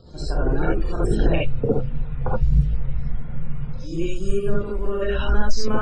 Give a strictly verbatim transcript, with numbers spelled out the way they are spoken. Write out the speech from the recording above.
したら何かですね。ギリギリのところで放ちます。